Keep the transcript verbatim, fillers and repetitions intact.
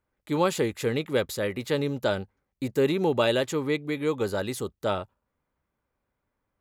किंवा शैक्षणीक वॅबसायटीच्या निमतान इतरी मोबायलाच्यो वेगवेगळ्यो गजाली सोदता.